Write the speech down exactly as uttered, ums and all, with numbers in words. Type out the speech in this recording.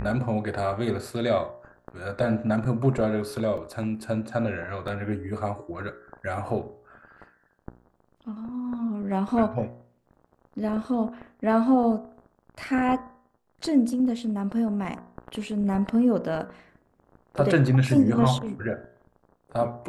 男朋友给她喂了饲料，呃，但男朋友不知道这个饲料有掺掺掺的人肉，但这个鱼还活着。然后，哦，然后，然后然后，然后她震惊的是男朋友买，就是男朋友的，不对，她震惊的是鱼还震惊的是活着。她